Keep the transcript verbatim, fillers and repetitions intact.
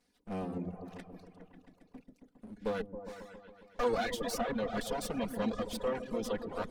Um, but, oh, actually, side note, I saw someone from Upstart who was like a